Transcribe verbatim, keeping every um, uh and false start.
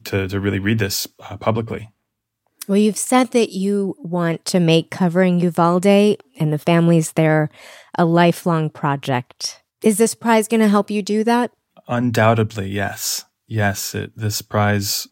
to, to really read this uh, publicly. Well, you've said that you want to make covering Uvalde and the families there a lifelong project. Is this prize going to help you do that? Undoubtedly, yes. Yes, it, this prize